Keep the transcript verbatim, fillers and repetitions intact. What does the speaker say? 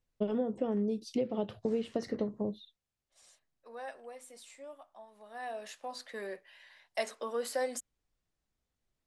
vraiment un peu un équilibre à trouver. Je sais pas ce que t'en penses. Ouais, ouais, c'est sûr. En vrai, euh, je pense que être heureux seul,